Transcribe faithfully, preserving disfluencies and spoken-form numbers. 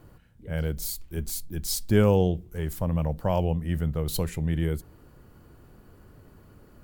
Yes. And it's it's it's still a fundamental problem, even though social media